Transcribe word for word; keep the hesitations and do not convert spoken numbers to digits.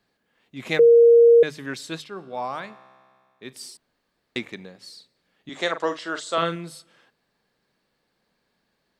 You can't of your sister. Why? It's nakedness. You can't approach your sons